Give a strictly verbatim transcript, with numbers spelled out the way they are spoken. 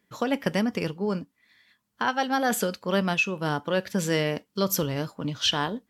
יכול לקדם את הארגון, אבל מה לעשות, קורה משהו והפרויקט הזה לא צולח, הוא נכשל,